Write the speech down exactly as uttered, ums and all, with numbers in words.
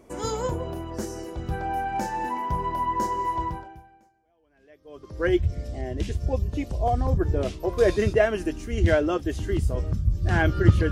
The brake, and it just pulled the Jeep on over. The hopefully I didn't damage the tree here. I love this tree, so nah, I'm pretty sure